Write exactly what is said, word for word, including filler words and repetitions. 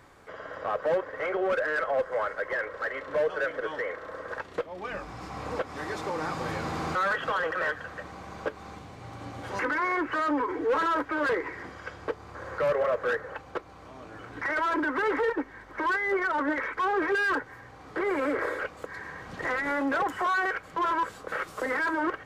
Uh, both Inglewood and Altamont. Again, I need both of them to the scene. Oh, where? I guess go that way. Yeah. Uh, responding, command. Command from one oh three. Go to one oh three. And on Division three of the exposure B, and no fire level, we have a